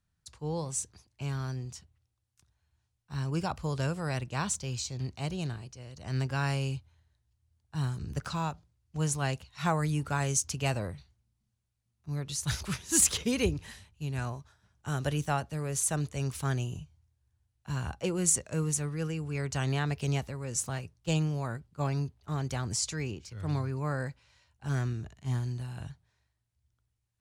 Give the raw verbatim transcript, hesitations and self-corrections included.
pools, and uh, we got pulled over at a gas station. Eddie and I did, and the guy, um, the cop was like, "How are you guys together?" And we were just like, "We're skating," you know. Um, but he thought there was something funny. Uh, it was it was a really weird dynamic, and yet there was like gang war going on down the street sure. from where we were, um, and uh,